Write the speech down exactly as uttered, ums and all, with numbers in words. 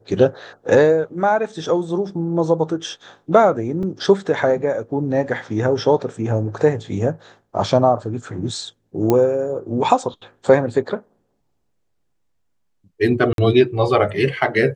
كده آآ ما عرفتش أو الظروف ما ضبطتش، بعدين شُفت حاجة أكون ناجح فيها وشاطر فيها ومجتهد فيها عشان أعرف أجيب فلوس و وحصل، فاهم الفكرة؟ أنت من وجهة نظرك إيه الحاجات